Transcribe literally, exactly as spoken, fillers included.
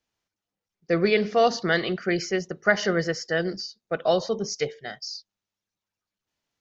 The reinforcement increases the pressure resistance but also the stiffness.